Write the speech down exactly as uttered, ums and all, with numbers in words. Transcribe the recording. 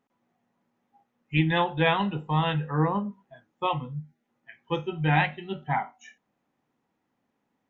He knelt down to find Urim and Thummim and put them back in the pouch.